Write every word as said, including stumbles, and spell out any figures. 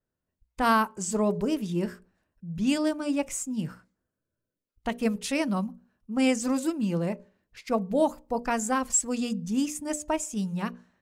та зробив їх білими, як сніг. Таким чином, ми зрозуміли, що Бог показав своє дійсне спасіння